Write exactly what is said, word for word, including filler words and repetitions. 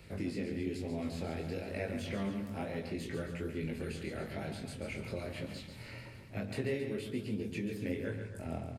These interviews alongside uh, Adam Strong, I I T's Director of University Archives and Special Collections. Uh, today we're speaking with Judith Mayer, uh,